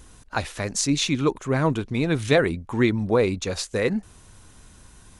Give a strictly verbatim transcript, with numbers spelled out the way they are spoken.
I fancy she looked round at me in a very grim way just then.